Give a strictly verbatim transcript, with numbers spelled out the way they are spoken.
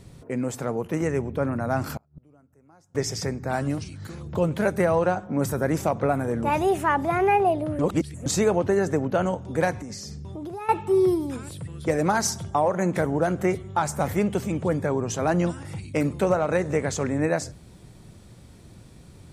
en nuestra botella de butano naranja durante más de sesenta años, contrate ahora nuestra tarifa plana de luz. Tarifa plana de luz. Y consiga botellas de butano gratis. Gratis. Y además ahorre en carburante hasta ciento cincuenta euros al año en toda la red de gasolineras